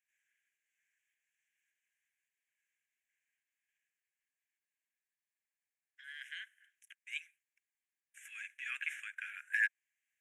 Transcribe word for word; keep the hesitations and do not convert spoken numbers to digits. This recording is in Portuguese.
Uhum. Sim, foi. Pior que foi, cara. É.